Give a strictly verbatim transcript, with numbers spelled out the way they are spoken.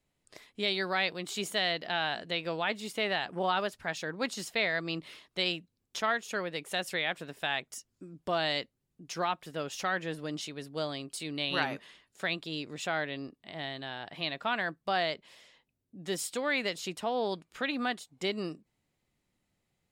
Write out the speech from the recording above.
Yeah, you're right. When she said, uh, they go, why'd you say that? Well, I was pressured, which is fair. I mean, they charged her with accessory after the fact, but dropped those charges when she was willing to name right. Frankie Richard and, and uh, Hannah Connor. But the story that she told pretty much didn't